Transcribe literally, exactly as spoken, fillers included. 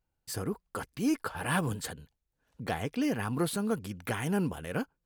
मानिसहरू कति खराब हुन्छन्। गायकले राम्रोसँग गीत गाएनन् भनेर